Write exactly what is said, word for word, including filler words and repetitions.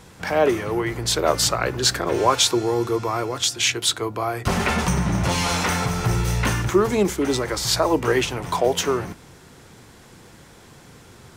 patio where you can sit outside and just kind of watch the world go by, watch the ships go by. Peruvian food is like a celebration of culture and